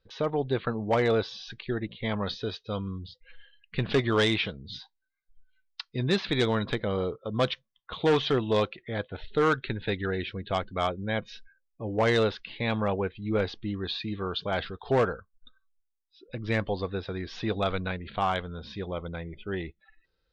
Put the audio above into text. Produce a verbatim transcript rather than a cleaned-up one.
several different wireless security camera systems configurations. In this video, we're going to take a, a much closer look at the third configuration we talked about, and that's a wireless camera with U S B receiver slash recorder. Examples of this are these C eleven ninety-five and the C eleven ninety-three.